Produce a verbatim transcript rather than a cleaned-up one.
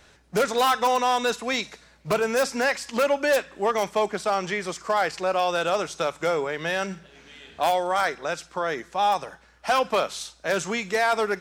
There's a lot going on this week, but in this next little bit, we're going to focus on Jesus Christ. Let all that other stuff go. Amen? Amen. All right, let's pray. Father, help us as we gather together.